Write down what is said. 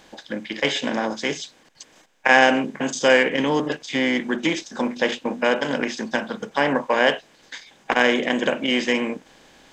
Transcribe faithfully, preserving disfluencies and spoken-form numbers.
multiple imputation analyses. Um, and so in order to reduce the computational burden, at least in terms of the time required, I ended up using